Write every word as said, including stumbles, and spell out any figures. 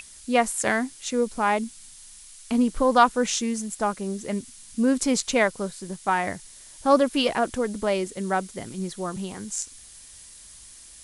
"Yes, sir," she replied, and he pulled off her shoes and stockings and moved to his chair close to the fire, held her feet out toward the blaze, and rubbed them in his warm hands.